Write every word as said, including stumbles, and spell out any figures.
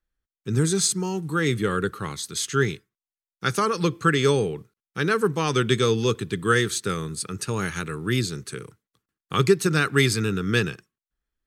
and there's a small graveyard across the street. I thought it looked pretty old. I never bothered to go look at the gravestones until I had a reason to. I'll get to that reason in a minute.